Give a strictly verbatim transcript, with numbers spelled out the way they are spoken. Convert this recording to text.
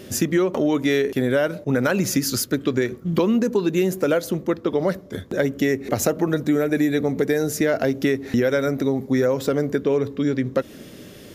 En principio hubo que generar un análisis respecto de dónde podría instalarse un puerto como este. Hay que pasar por el Tribunal de Libre Competencia, hay que llevar adelante con cuidadosamente todos los estudios de impacto.